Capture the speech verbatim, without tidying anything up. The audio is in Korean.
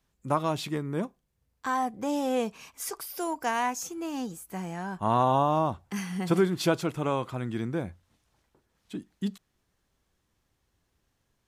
나가시겠네요? 아, 네. 숙소가 시내에 있어요. 아, 저도 지금 지하철 타러 가는 길인데 저 이,